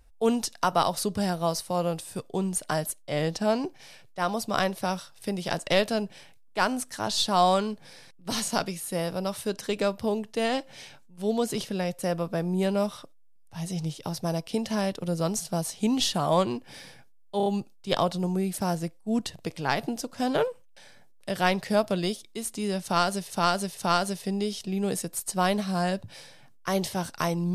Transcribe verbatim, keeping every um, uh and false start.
und aber auch super herausfordernd für uns als Eltern. Da muss man einfach, finde ich, als Eltern ganz krass schauen, was habe ich selber noch für Triggerpunkte, wo muss ich vielleicht selber bei mir noch, weiß ich nicht, aus meiner Kindheit oder sonst was hinschauen, um die Autonomiephase gut begleiten zu können. Rein körperlich ist diese Phase, Phase, Phase, finde ich, Lino ist jetzt zweieinhalb, einfach ein